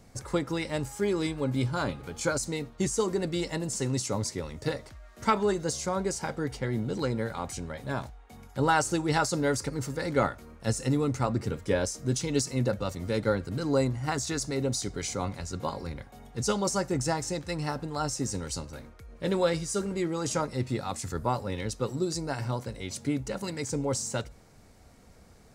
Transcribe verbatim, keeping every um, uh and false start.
quickly and freely when behind, but trust me, he's still gonna be an insanely strong scaling pick. Probably the strongest hyper carry mid laner option right now. And lastly, we have some nerfs coming for Veigar. As anyone probably could have guessed, the changes aimed at buffing Veigar in the mid lane has just made him super strong as a bot laner. It's almost like the exact same thing happened last season or something. Anyway, he's still going to be a really strong A P option for bot laners, but losing that health and H P definitely makes him more susceptible